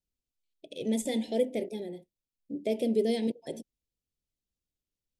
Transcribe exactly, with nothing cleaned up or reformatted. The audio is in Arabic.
مثلا حوار الترجمة ده، ده كان بيضيع مني وقت.